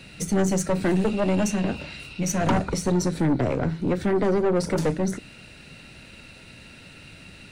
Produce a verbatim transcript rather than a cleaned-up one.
इस तरह से इसका फ्रंट लुक बनेगा सारा। ये सारा इस तरह से फ्रंट आएगा, ये फ्रंट आ जाएगा। इसके बैक